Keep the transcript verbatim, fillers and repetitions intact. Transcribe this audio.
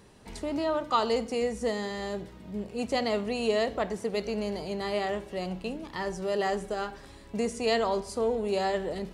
Actually, our college is uh, each and every year participating in N I R F ranking, as well as the this year also we are